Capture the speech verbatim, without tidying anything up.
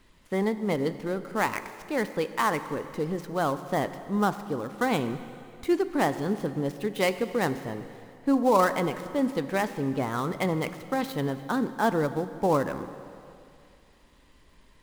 then admitted through a crack scarcely adequate to his well-set, muscular frame, to the presence of Mister Jacob Remsen, who wore an expensive dressing gown and an expression of unutterable boredom.